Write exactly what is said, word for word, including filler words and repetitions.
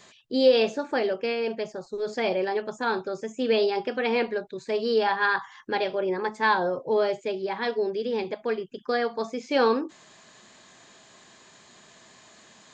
Y eso fue lo que empezó a suceder el año pasado. Entonces, si veían que, por ejemplo, tú seguías a María Corina Machado o seguías a algún dirigente político de oposición,